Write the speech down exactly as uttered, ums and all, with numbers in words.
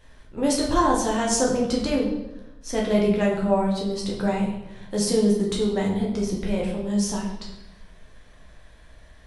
"Mister Palliser has something to do," said Lady Glencora to Mister Grey, as soon as the two men had disappeared from her sight.